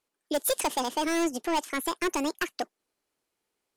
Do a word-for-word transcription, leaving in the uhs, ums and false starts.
Le titre fait référence du poète français Antonin Artaud.